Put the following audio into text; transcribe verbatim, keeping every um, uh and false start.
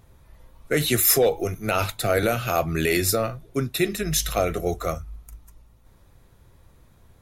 Welche Vor- und Nachteile haben Laser und Tintenstrahldrucker?